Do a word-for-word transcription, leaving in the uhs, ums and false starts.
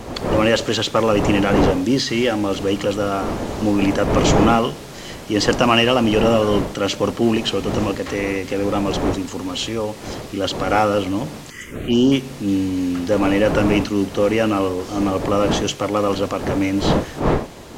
De manera després es parla d'itineraris en bici, amb els vehicles de mobilitat personal i, en certa manera, la millora del transport públic, sobretot amb el que té a veure amb els punts d'informació i les parades, no? I, de manera també introductòria, en el, en el pla d'acció es parla dels aparcaments